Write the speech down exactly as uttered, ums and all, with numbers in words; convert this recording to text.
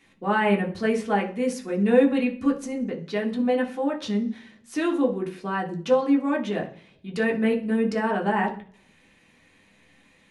Why, in a place like this, where nobody puts in but gentlemen of fortune, silver would fly the Jolly Roger. You don't make no doubt of that.